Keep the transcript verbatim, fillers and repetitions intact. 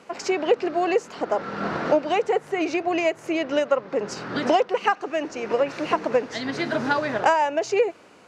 اختي بغيت البوليس تحضر وبغيت هاد يجيبوا لي هاد السيد اللي ضرب بنتي، بغيت الحق بنتي بغيت الحق بنتي يعني ماشي يضربها ويهرب اه ماشي